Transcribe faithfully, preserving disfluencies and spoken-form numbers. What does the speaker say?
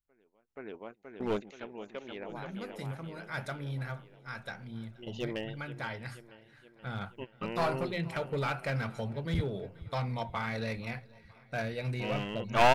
หรือว่าตำรวจตำรวจก็มีแล้วว่ารถเก๋งขโมยอาจจะมีนะครับอาจจะมีผมไม่มั่นใจนะอ่าตอนเขาเรียนแคลคูลัสกันอ่ะผมก็ไม่อยู่ตอนม.ปลายอะไรอย่างเงี้ยแต่ยังดีว่าผมอ๋อ